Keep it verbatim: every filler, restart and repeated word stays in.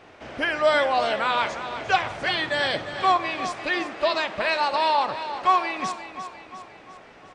Y luego además define con instinto depredador, con instinto